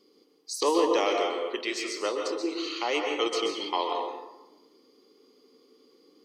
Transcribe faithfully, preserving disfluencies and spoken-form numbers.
Solidago produces relatively high protein pollen.